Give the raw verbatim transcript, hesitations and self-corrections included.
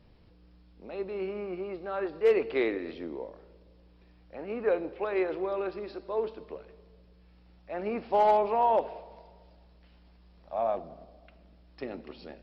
Maybe he, he's not as dedicated as you are. And he doesn't play as well as he's supposed to play. And he falls off uh, ten percent.